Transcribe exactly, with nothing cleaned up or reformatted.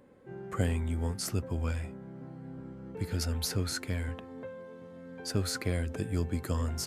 praying you won't slip away, because I'm so scared, so scared that you'll be gone